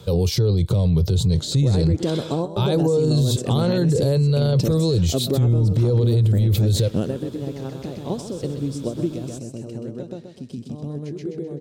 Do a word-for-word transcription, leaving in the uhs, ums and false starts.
that will surely come with this next season. I, I was honored and uh, privileged to be able to interview for this episode. Also interview celebrity guests like Kelly Ripa, Kiki Palmer, Drew Barrymore,